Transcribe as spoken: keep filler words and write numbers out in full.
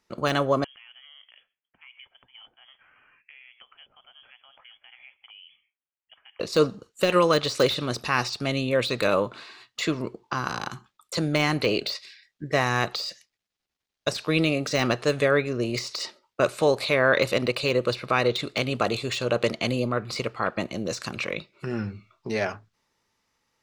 when a woman so federal legislation was passed many years ago to uh, to mandate that a screening exam at the very least, but full care if indicated, was provided to anybody who showed up in any emergency department in this country. Hmm. Yeah.